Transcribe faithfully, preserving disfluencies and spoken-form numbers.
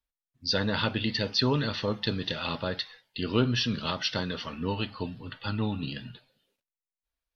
Seine Habilitation erfolgte mit der Arbeit "Die römischen Grabsteine von Noricum und Pannonien".